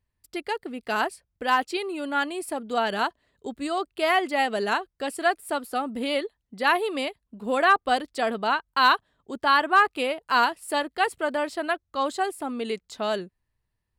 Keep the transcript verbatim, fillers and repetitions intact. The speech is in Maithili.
जिमनास्टिकक विकास प्राचीन यूनानीसब द्वारा उपयोग कयल जाय वला कसरतसबसँ भेल जाहिमे घोड़ा पर चढ़बा आ उतारबा के आ सर्कस प्रदर्शनक कौशल सम्मिलित छल।